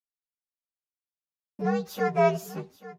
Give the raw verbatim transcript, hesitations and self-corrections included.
Ну и чё дальше?